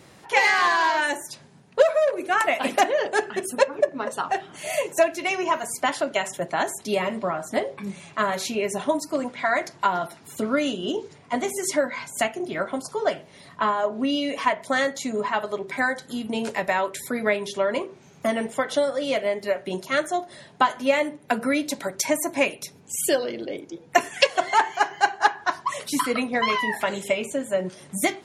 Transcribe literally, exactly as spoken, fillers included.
Cast! Woohoo! We got it. I did. I'm so proud of myself. So today we have a special guest with us, Deanne Brosnan. Uh, she is a homeschooling parent of three, and this is her second year homeschooling. Uh, we had planned to have a little parent evening about free-range learning, and unfortunately it ended up being canceled, but Deanne agreed to participate. Silly lady. She's sitting here making funny faces and zip